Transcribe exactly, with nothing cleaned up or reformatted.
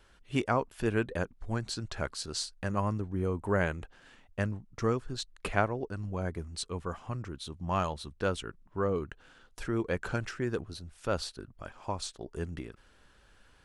He outfitted at points in Texas and on the Rio Grande, and drove his cattle and wagons over hundreds of miles of desert road through a country that was infested by hostile Indians.